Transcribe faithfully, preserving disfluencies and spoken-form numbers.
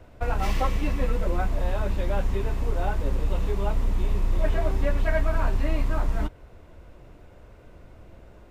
Só quinze minutos agora. É, eu chegar cedo é furada, eu só chego lá com quinze. Eu chego cedo, eu chego devagarzinho, sabe?